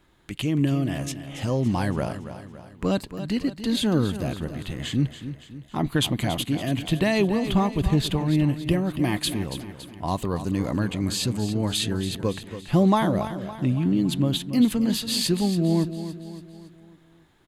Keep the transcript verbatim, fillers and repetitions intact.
became known as Hellmyra. But did it deserve that reputation? I'm Chris Makowski, and today we'll talk with historian Derek Maxfield, author of the new emerging Civil War series book, Hellmyra, the Union's most infamous Civil War...